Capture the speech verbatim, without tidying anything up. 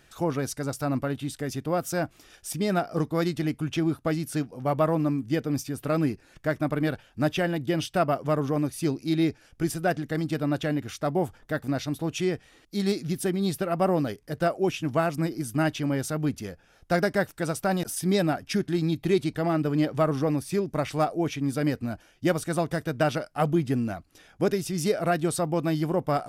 Схожая с Казахстаном политическая ситуация, смена руководителей ключевых позиций в оборонном ведомстве страны, как, например, начальник Генштаба вооруженных сил или председатель комитета начальников штабов, как в нашем случае, или вице-министр обороны. Это очень важное и значимое событие. Тогда как в Казахстане смена чуть ли не третьей командования вооруженных сил прошла очень незаметно. Я бы сказал, как-то даже обыденно. В этой связи Радио «Свободная Европа»